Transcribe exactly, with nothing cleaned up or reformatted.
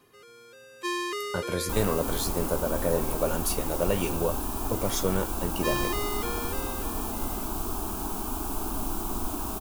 El president o la presidenta de l'Acadèmia Valenciana de la Llengua o persona en qui delegue.